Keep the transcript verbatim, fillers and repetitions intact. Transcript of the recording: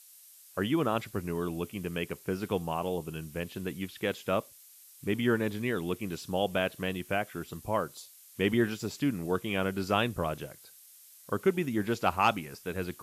Are you an entrepreneur looking to make a physical model of an invention that you've sketched up? Maybe you're an engineer looking to small batch manufacture some parts. Maybe you're just a student working on a design project. Or it could be that you're just a hobbyist that has a